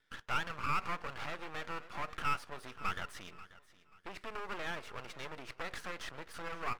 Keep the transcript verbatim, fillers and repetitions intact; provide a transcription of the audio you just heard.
deinem Hardrock- und Heavy-Metal-Podcast-Musikmagazin. Ich bin Uwe Lerch und ich nehme dich backstage mit zu den Rock